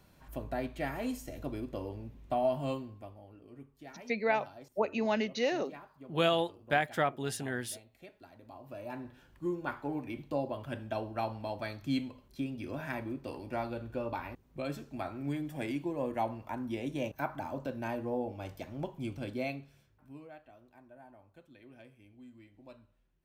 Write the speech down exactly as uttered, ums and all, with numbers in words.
Phần tay trái sẽ có biểu tượng to hơn và ngọn lửa rực cháy. Figure out what you want to do. Well, backdrop listeners, khép lại để bảo vệ anh. Gương mặt của điểm tô bằng hình đầu rồng màu vàng kim chen giữa hai biểu tượng dragon cơ bản. Với sức mạnh nguyên thủy của đồi rồng, anh dễ dàng áp đảo tên Nairo mà chẳng mất nhiều thời gian. Vừa ra trận, anh đã ra đòn kết liễu để thể hiện uy quyền của mình.